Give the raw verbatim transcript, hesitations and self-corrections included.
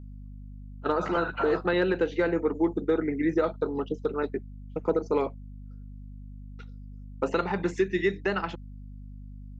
انا اصلا بقيت ميال لتشجيع ليفربول في الدوري الانجليزي اكتر من مانشستر يونايتد عشان خاطر صلاح. بس انا بحب السيتي جدا عشان